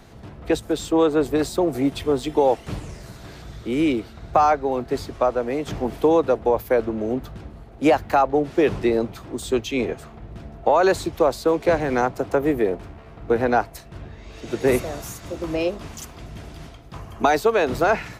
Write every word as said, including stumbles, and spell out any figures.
que as pessoas às vezes são vítimas de golpe e pagam antecipadamente com toda a boa-fé do mundo e acabam perdendo o seu dinheiro. Olha a situação que a Renata está vivendo. Oi, Renata. Tudo bem? Celso, tudo bem? Mais ou menos, né?